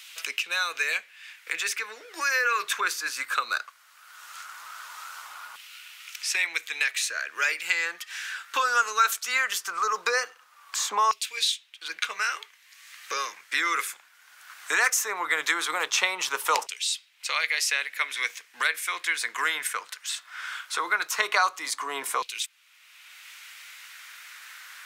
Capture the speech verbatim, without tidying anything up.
the canal there, and just give a little twist as you come out. Same with the next side. Right hand, pulling on the left ear just a little bit. Small twist as it come out. Boom. Beautiful. The next thing we're going to do is we're going to change the filters. So like I said, it comes with red filters and green filters. So we're going to take out these green filters.